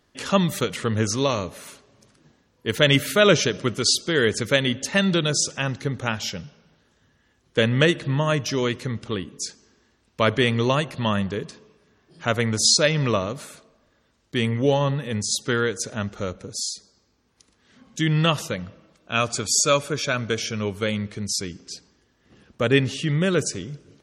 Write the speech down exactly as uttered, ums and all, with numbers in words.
comfort from his love, if any fellowship with the Spirit, if any tenderness and compassion, then make my joy complete by being like-minded, having the same love, being one in spirit and purpose. Do nothing out of selfish ambition or vain conceit, but in humility